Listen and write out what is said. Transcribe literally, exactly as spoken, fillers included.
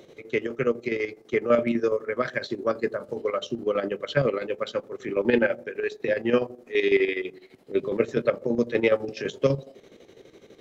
que yo creo que, que no ha habido rebajas, igual que tampoco las hubo el año pasado, el año pasado por Filomena, pero este año eh, el comercio tampoco tenía mucho stock.